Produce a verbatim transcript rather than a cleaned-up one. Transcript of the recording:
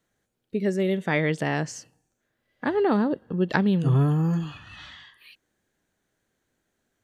because they didn't fire his ass. I don't know. How would I mean? Uh,